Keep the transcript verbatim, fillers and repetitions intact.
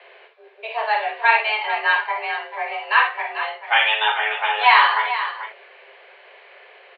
Because I've been pregnant and I'm not pregnant, I'm pregnant and not pregnant. Pregnant, not pregnant, pregnant. Yeah, yeah.